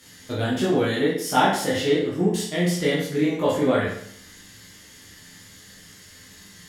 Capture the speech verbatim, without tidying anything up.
नगांचे वळेरेंत साठ sachet roots and stems green coffee वाडय.